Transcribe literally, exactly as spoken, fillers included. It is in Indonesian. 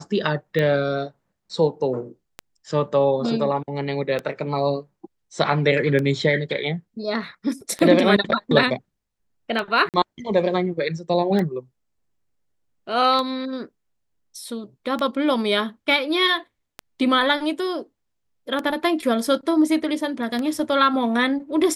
pasti ada soto. Soto, soto Hmm, Lamongan yang udah terkenal seantero Indonesia ini kayaknya. ya, Udah di pernah nyobain belum, mana-mana. Kak? Kenapa? Emang udah pernah nyobain soto Lamongan belum? Em, sudah apa belum ya? Kayaknya di Malang itu rata-rata yang jual soto mesti tulisan belakangnya soto Lamongan. Udah